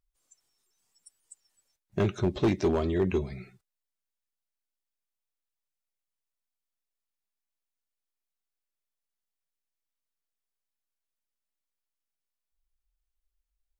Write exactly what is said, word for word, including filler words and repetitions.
and complete the one you're doing.